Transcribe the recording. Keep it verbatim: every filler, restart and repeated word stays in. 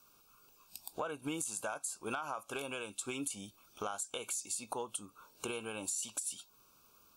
What it means is that we now have three hundred twenty plus x is equal to three hundred sixty.